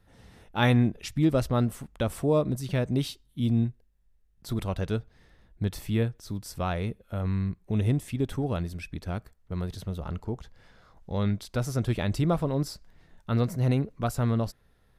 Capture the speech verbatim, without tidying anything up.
Ein Spiel, was man f- davor mit Sicherheit nicht ihnen zugetraut hätte, mit vier zu zwei. Ähm, ohnehin viele Tore an diesem Spieltag, wenn man sich das mal so anguckt. Und das ist natürlich ein Thema von uns. Ansonsten, Henning, was haben wir noch?